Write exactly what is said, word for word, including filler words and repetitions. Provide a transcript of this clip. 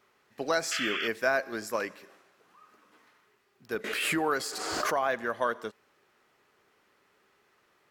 bless you if that was like the purest cry of your heart this